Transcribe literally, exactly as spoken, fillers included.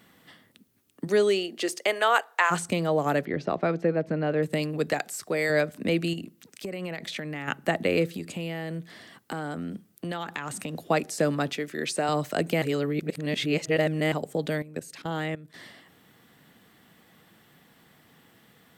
really just, and not asking a lot of yourself. I would say that's another thing with that square of maybe getting an extra nap that day if you can, um, not asking quite so much of yourself. Again, Taylor Reed, she has been helpful during this time.